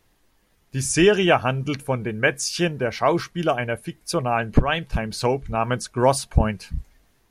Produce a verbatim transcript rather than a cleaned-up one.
Die Serie handelt von den Mätzchen der Schauspieler einer fiktionalen Prime-Time-Soap namens Grosse Pointe.